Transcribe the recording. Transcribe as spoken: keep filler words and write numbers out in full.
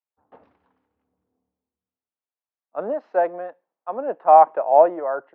On this segment, I'm going to talk to all you archers